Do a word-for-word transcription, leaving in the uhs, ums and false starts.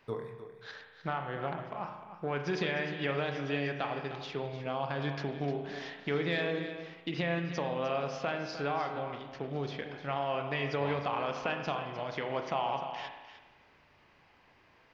对，那没办法，我之前有段时间也打得很凶，然后还去徒步，有一天一天走了三十二公里徒步去，然后那一周又打了三场羽毛球，我操，